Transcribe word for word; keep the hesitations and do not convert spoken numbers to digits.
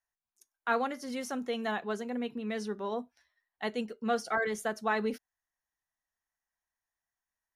I wanted to do something that wasn't going to make me miserable. I think most artists, that's why we